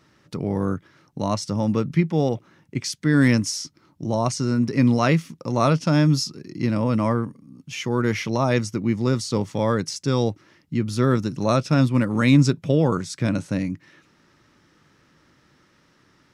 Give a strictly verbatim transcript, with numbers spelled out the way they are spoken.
or lost a home, but people experience losses in, in life. A lot of times, you know, in our shortish lives that we've lived so far, it's still, you observe that a lot of times when it rains, it pours kind of thing.